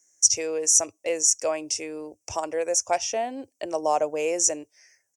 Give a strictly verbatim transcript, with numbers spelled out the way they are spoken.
too is some is going to ponder this question in a lot of ways and